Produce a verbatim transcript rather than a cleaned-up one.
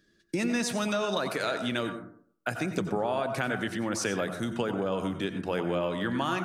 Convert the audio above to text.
In this one, though, like, uh, you know, I think the broad kind of, if you want to say like who played well, who didn't play well, your mind